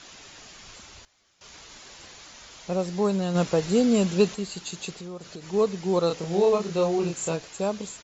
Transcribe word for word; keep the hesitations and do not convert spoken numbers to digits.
разбойное нападение две тысячи четвертый год город вологда улица октябрьская